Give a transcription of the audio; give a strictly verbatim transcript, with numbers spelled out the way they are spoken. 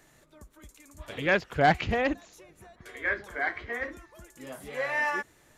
Are you guys crackheads? Are you guys crackheads? Yeah. Yeah.